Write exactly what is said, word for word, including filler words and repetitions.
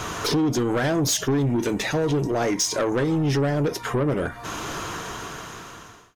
includes a round screen with intelligent lights arranged around its perimeter.